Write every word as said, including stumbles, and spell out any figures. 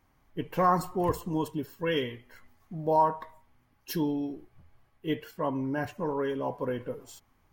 It transports mostly freight bought to it from national rail operators.